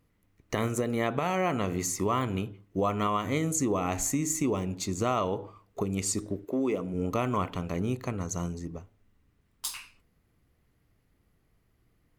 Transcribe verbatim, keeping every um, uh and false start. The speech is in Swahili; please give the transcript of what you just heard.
Tanzania bara na visiwani wanawaenzi waasisi wa nchi zao kwenye sikukuu ya muungano wa Tanganyika na Zanzibar.